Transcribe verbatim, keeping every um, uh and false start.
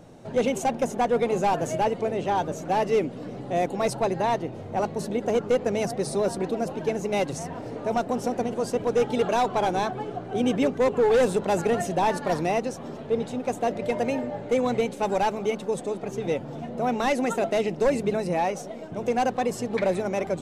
E a gente sabe que a cidade organizada, a cidade planejada, a cidade é, com mais qualidade, ela possibilita reter também as pessoas, sobretudo nas pequenas e médias. Então é uma condição também de você poder equilibrar o Paraná, inibir um pouco o êxodo para as grandes cidades, para as médias, permitindo que a cidade pequena também tenha um ambiente favorável, um ambiente gostoso para se ver. Então é mais uma estratégia de dois bilhões de reais, não tem nada parecido no Brasil, na América do Sul.